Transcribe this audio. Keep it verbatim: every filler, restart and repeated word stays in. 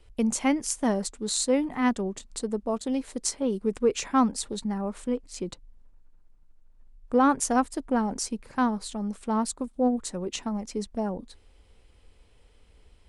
Intense thirst was soon added to the bodily fatigue with which Hans was now afflicted. Glance after glance he cast on the flask of water which hung at his belt.